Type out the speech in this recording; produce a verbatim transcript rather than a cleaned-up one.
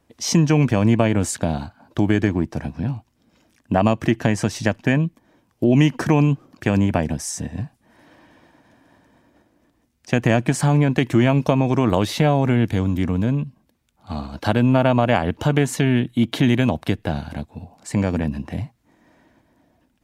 신종 변이 바이러스가 도배되고 있더라고요. 남아프리카에서 시작된 오미크론 변이 바이러스. 제가 대학교 사 학년 때 교양 과목으로 러시아어를 배운 뒤로는 어, 다른 나라 말의 알파벳을 익힐 일은 없겠다라고 생각을 했는데